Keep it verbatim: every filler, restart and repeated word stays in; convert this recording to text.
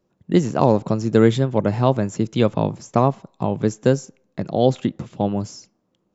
This is out of consideration for the health and safety of our staff our visitors and all street performers